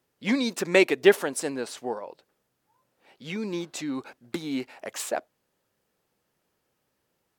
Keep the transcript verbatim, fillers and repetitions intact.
You need to make a difference in this world. You need to be accepted.